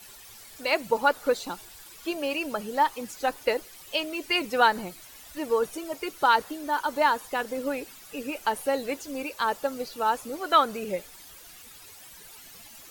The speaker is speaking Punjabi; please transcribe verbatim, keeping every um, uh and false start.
ਮੈਂ ਬਹੁਤ ਖੁਸ਼ ਹਾਂ ਕਿ ਮੇਰੀ ਮਹਿਲਾ ਇੰਸਟ੍ਰਕਟਰ ਇੰਨੀ ਧੀਰਜਵਾਨ ਹੈ। ਰਿਵਰਸਿੰਗ ਅਤੇ ਪਾਰਕਿੰਗ ਦਾ ਅਭਿਆਸ ਕਰਦੇ ਹੋਏ ਇਹ ਅਸਲ ਵਿੱਚ ਮੇਰੇ ਆਤਮ ਵਿਸ਼ਵਾਸ ਨੂੰ ਵਧਾਉਂਦੀ ਹੈ।